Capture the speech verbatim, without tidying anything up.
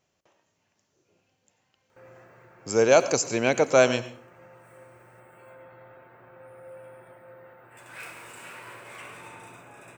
зарядка с тремя котами